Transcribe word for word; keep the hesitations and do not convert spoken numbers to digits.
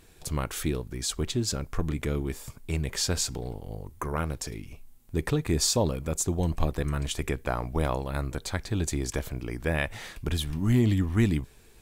Automatic feel of these switches, I'd probably go with inaccessible or granity. The click is solid, that's the one part they managed to get down well, and the tactility is definitely there, but it's really, really